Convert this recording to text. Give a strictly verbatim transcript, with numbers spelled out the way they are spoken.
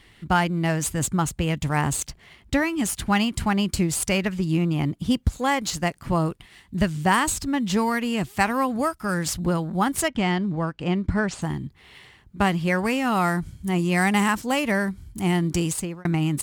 Biden knows this must be addressed. During his twenty twenty-two State of the Union, he pledged that, quote, the vast majority of federal workers will once again work in person. But here we are, a year and a half later, and D C remains